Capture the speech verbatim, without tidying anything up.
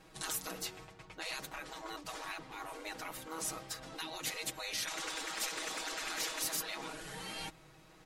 Достать. Но я отпрыгнул на добрые пару метров назад. На очередь по еще одному противнику, находящемуся слева.